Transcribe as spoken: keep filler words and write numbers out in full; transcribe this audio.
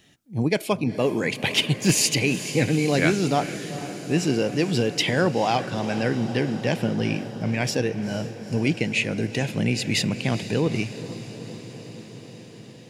And we got fucking boat raced by Kansas State. You know what I mean? Like, yeah. this is not, this is a, it was a terrible outcome. And there, there definitely, I mean, I said it in the, the weekend show, there definitely needs to be some accountability.